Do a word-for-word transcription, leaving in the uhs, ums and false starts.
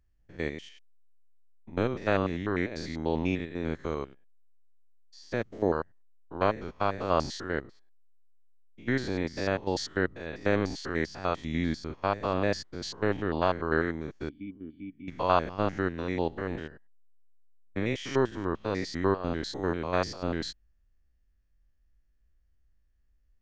H. Note how your exam will need it in a code. Step four. Write a Python script. Here's an example script that demonstrates how to use the Python Expressor library with the E B B five hundred label printer. Make sure to replace your underscore device underscore